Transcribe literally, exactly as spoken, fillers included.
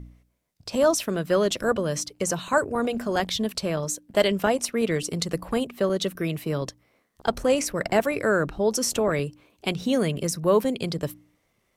Tales from a Village Herbalist is a heartwarming collection of tales that invites readers into the quaint village of Greenfield, a place where every herb holds a story and healing is woven into the